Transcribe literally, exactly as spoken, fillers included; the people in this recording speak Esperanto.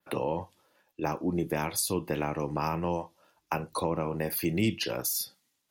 Do, la universo de la romano ankoraŭ ne finiĝas.